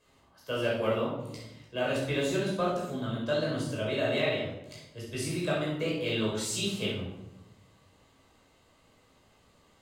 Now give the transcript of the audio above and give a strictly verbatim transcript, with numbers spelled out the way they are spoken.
¿Estás de acuerdo? La respiración es parte fundamental de nuestra vida diaria, específicamente el oxígeno.